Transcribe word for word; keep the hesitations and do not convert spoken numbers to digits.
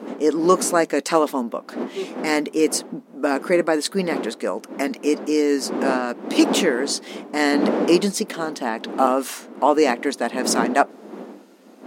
It looks like a telephone book, and it's uh, created by the Screen Actors Guild, and it is uh, pictures and agency contact of all the actors that have signed up.